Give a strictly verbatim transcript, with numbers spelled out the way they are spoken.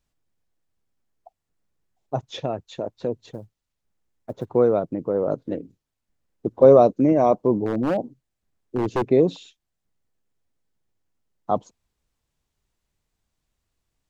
अच्छा अच्छा अच्छा अच्छा। अच्छा कोई बात नहीं, कोई बात नहीं। तो कोई बात नहीं, आप घूमो ऋषिकेश। आप